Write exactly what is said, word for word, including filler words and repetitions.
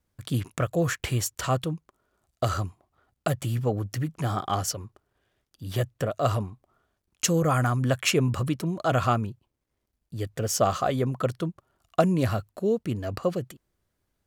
एकाकी प्रकोष्ठे स्थातुम् अहम् अतीव उद्विग्नः आसं, यत्र अहं चोराणां लक्ष्यं भवितुम् अर्हामि, यत्र साहाय्यं कर्तुम् अन्यः कोऽपि न भवति।